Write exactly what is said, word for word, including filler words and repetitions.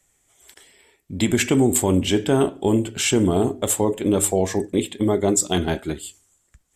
Die Bestimmung von Jitter und Shimmer erfolgt in der Forschung nicht immer ganz einheitlich.